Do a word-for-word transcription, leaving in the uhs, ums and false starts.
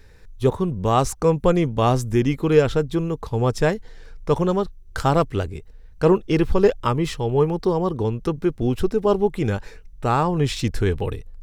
যখন bus company বাস দেরি করে আসার জন্য ক্ষমা চায়, তখন আমার খারাপ লাগে কারণ এর ফলে আমি সময়মতো আমার গন্তব্যে পৌঁছতে পারব কিনা তা অনিশ্চিত হয়ে পড়ে।